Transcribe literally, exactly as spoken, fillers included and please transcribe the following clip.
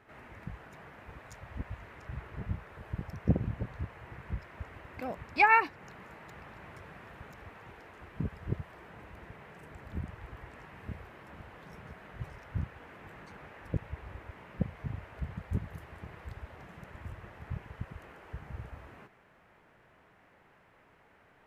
Go. Ja!